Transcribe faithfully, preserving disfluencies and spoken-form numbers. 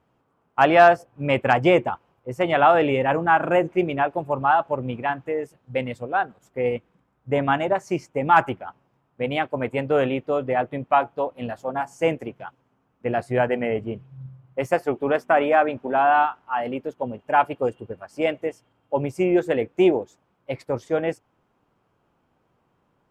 alias Metralleta. Es señalado de liderar una red criminal conformada por migrantes venezolanos que de manera sistemática venían cometiendo delitos de alto impacto en la zona céntrica de la ciudad de Medellín. Esta estructura estaría vinculada a delitos como el tráfico de estupefacientes, homicidios selectivos, extorsiones